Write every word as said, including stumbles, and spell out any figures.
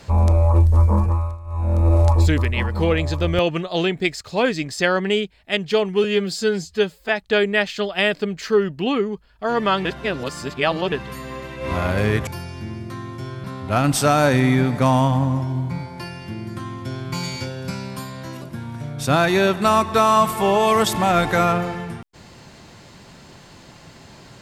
Souvenir recordings of the Melbourne Olympics closing ceremony and John Williamson's de facto national anthem True Blue are among the endless yelled. I don't say you're gone, say you've knocked off for a smoker.